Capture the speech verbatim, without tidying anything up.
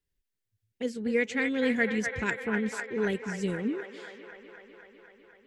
is we are trying really hard to use platforms like Zoom